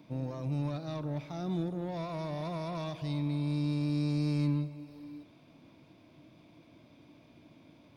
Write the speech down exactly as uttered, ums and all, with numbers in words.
وهو أرحم الراحمين.